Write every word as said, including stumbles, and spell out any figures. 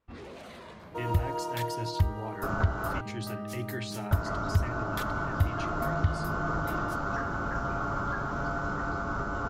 It lacks access to water, features an acre-sized sand-limit and beach gardens.